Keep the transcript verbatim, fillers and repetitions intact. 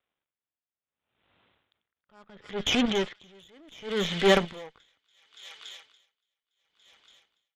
Как отключить детский режим через Sberbox?